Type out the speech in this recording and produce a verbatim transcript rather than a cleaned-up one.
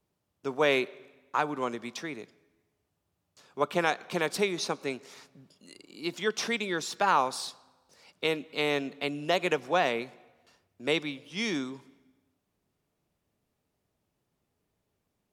the way I would want to be treated. Well, can I can I tell you something? If you're treating your spouse in, in a negative way, maybe you